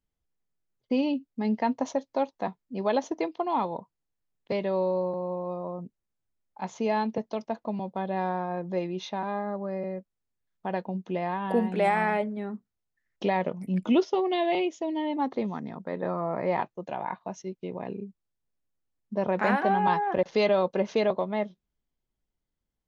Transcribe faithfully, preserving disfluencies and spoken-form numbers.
Sí, me encanta hacer torta. Igual hace tiempo no hago, pero hacía antes tortas como para baby shower, para cumpleaños. Cumpleaños. Claro, incluso una vez hice una de matrimonio, pero es harto trabajo, así que igual de repente nomás, Ah, prefiero, prefiero comer.